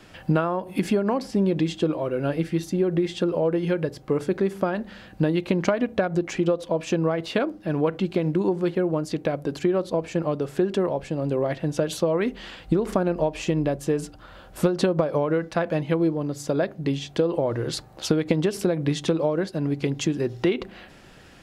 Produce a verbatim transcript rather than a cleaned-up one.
Now if you're not seeing your digital order, now if you see your digital order here, that's perfectly fine. Now you can try to tap the three dots option right here, and what you can do over here, once you tap the three dots option or the filter option on the right hand side, sorry, you'll find an option that says filter by order type, and here we want to select digital orders. So we can just select digital orders and we can choose a date.